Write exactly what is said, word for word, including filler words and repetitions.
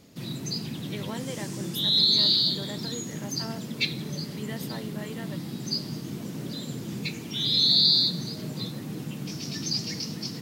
Hegoalderako luzapenean lorategi terraza bat Bidasoa ibaira bertatik.